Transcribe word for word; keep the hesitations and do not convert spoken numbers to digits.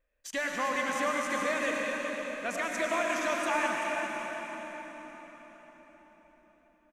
Scarecrow, die Mission ist gefährdet! Das ganze Gebäude stürzt ein!